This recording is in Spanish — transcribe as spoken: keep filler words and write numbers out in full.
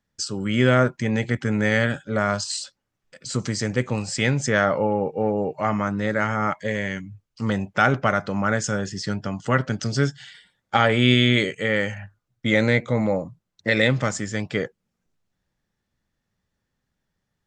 su vida tiene que tener la suficiente conciencia o, o a manera eh, mental para tomar esa decisión tan fuerte. Entonces, ahí eh, viene como el énfasis en que